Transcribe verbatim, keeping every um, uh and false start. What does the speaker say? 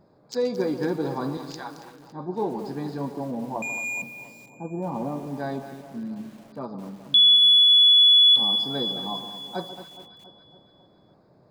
这个 Eclipse 的环境下啊，不过我这边是用中文化，它这边好像应该嗯叫什么啊之类的哈啊。